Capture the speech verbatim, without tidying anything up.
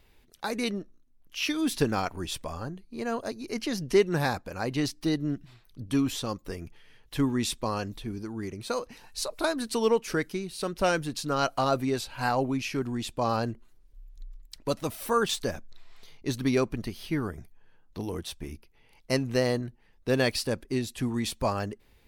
I didn't choose to not respond. You know, it just didn't happen. I just didn't do something to respond to the reading. So sometimes it's a little tricky. Sometimes it's not obvious how we should respond. But the first step is to be open to hearing the Lord speak. And then the next step is to respond